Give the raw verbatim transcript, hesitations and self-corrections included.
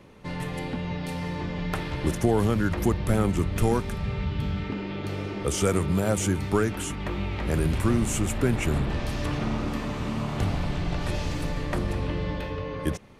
With four hundred foot-pounds of torque, a set of massive brakes, and improved suspension,